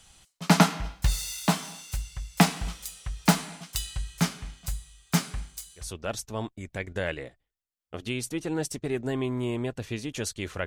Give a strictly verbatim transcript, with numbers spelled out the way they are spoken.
государством и так далее. В действительности перед нами не метафизический фрагмент